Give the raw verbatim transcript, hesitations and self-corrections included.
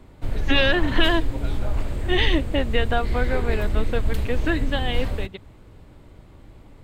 Yo tampoco, pero no sé por qué suena eso. Yo